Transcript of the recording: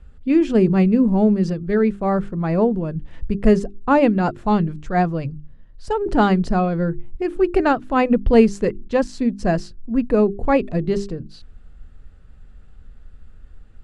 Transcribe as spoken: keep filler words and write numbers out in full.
Usually my new home isn't very far from my old one because I am not fond of traveling. Sometimes, however, if we cannot find a place that just suits us, we go quite a distance.